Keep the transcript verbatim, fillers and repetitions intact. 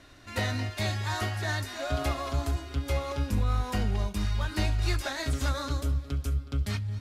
Them head out your door. Whoa, whoa, whoa. What make you buy some?